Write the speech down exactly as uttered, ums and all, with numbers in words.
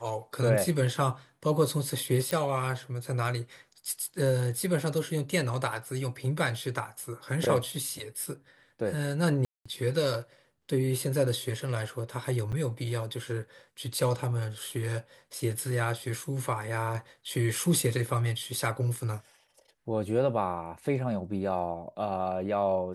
哦，可能基对，本上包括从此学校啊什么在哪里，呃，基本上都是用电脑打字，用平板去打字，很少对，去写字。对。呃，那你觉得对于现在的学生来说，他还有没有必要就是去教他们学写字呀、学书法呀、去书写这方面去下功夫呢？我觉得吧，非常有必要，呃，要